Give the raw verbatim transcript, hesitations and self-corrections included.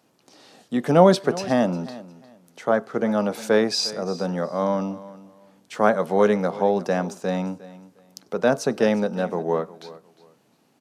You can always pretend. Try putting on a face other than your own. Try avoiding the whole damn thing. But that's a game that never worked.